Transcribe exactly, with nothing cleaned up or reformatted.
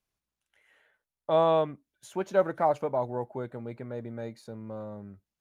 Um, switch it over to college football real quick, and we can maybe make some um,